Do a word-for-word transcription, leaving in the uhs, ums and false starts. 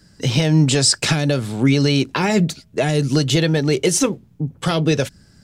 him just kind of really, I I legitimately, it's the, probably the